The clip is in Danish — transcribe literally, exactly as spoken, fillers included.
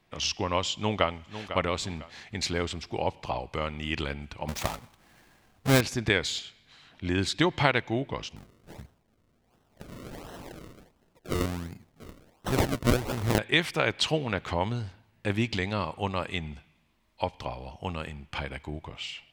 Og så skulle han også, nogle gange var det også en, en slave, som skulle opdrage børnene i et eller andet omfang. Men altså den deres ledelse, det var pædagogosen. Efter at troen er kommet, er vi ikke længere under en opdrager, under en pædagogos.